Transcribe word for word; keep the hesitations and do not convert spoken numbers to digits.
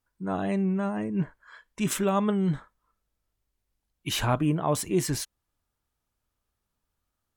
Nein, nein, die Flammen. Ich habe ihn aus Eses